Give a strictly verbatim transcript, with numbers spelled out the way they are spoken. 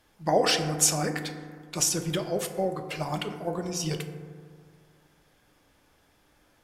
Bauschema zeigt, dass der Wiederaufbau geplant und organisiert